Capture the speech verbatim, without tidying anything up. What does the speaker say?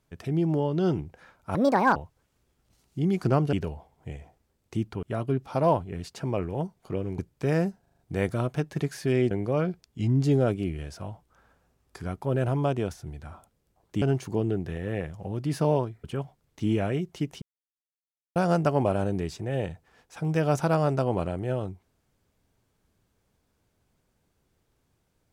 데미 무어는 안 믿어요. 이미 그 남자도 예, 디토 약을 팔어 예, 시쳇말로 그러는 그때 내가 패트릭 스웨이인 걸 인증하기 위해서 그가 꺼낸 한마디였습니다. 디는 죽었는데 어디서 뭐죠? 디아이티티 사랑한다고 말하는 대신에 상대가 사랑한다고 말하면